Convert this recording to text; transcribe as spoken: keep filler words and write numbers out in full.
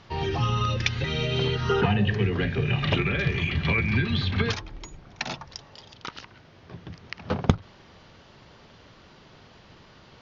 Why did you put a record on? Today, a new spin.